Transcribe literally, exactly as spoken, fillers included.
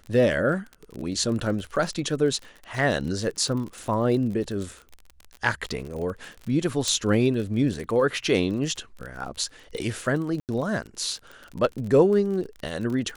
There, we sometimes pressed each other's hands at some fine bit of acting or beautiful strain of music, or exchanged, perhaps, a friendly glance. But going and returning